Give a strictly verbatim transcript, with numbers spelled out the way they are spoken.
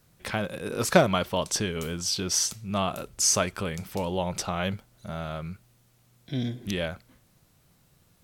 kind of it's kind of my fault too. Is just not cycling for a long time. Um, mm. Yeah.